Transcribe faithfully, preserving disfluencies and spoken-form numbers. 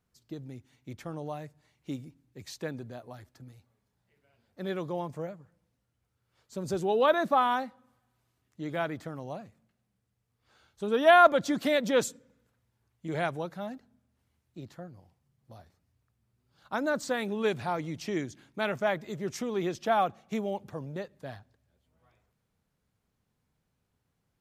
give me eternal life, he extended that life to me. Amen. And it'll go on forever. Someone says, well, what if I? You got eternal life. So they say, yeah, but you can't just, you have what kind? Eternal life. I'm not saying live how you choose. Matter of fact, if you're truly his child, he won't permit that.